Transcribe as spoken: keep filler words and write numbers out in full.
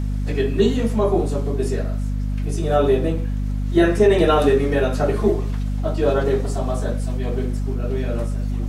Jag tycker ny information som publiceras. Det finns ingen anledning, egentligen ingen anledning mer än tradition, att göra det på samma sätt som vi har brukt skolor att göra sedan